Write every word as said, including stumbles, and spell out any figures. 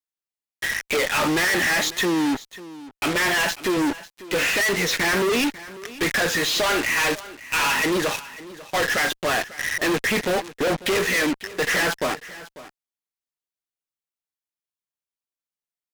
a man has to a man has to defend his family because his son has uh, needs a needs a heart transplant, and the people won't give him the transplant.